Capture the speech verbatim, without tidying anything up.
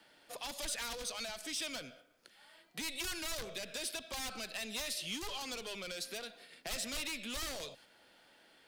office hours on our fishermen. Did you know that this department, and yes, you, Honorable Minister, has made it law